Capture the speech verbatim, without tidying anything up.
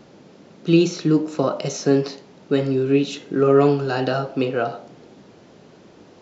Please look for Essence when you reach Lorong Lada Merah.